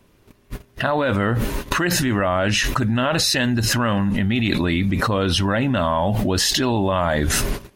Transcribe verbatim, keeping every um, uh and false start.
However, Prithviraj could not ascend the throne immediately because Raimal was still alive.